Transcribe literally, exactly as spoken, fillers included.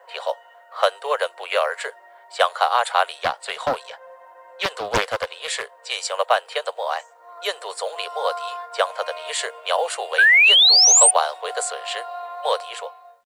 题后，很多人不约而至，想看阿查里亚最后一眼。印度为他的离世进行了半天的默哀。印度总理莫迪将他的离世描述为印度不可挽回的损失。莫迪说。